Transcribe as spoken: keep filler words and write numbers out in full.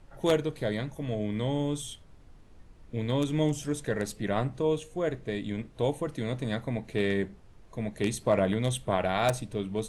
acuerdo que habían como unos unos monstruos que respiraban todos fuerte y un, todo fuerte y uno tenía como que como que dispararle unos parásitos. ¿Vos